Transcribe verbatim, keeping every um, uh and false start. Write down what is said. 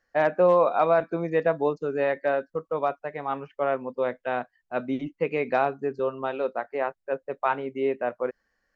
আহ, তো আবার তুমি যেটা বলছো যে একটা ছোট্ট বাচ্চাকে মানুষ করার মতো একটা আহ, বীজ থেকে গাছ যে জন্মালো তাকে আস্তে আস্তে পানি দিয়ে তারপরে